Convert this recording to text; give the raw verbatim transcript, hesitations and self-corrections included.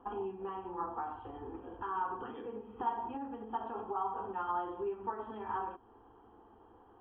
many more questions. Um, it's been such, you have been such a wealth of knowledge. We unfortunately are out of